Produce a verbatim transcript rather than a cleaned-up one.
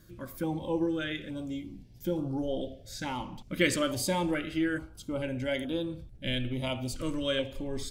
our film overlay, and then the film roll sound. Okay, so I have the sound right here. Let's go ahead and drag it in. And we have this overlay, of course,